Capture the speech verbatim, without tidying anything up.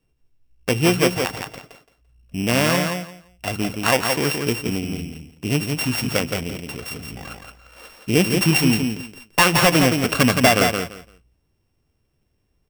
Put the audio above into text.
But here's what's happening. Now, as these outsourced listening, the institutions aren't getting any listening now. The institutions aren't helping us become a better